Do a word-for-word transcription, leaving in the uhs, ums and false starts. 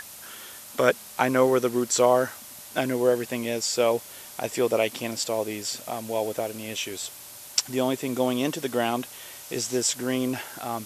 but I know where the roots are, I know where everything is, so I feel that I can install these um, well without any issues. The only thing going into the ground is this green um,